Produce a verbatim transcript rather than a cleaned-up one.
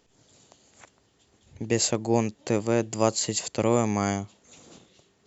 бесогон тв двадцать второе мая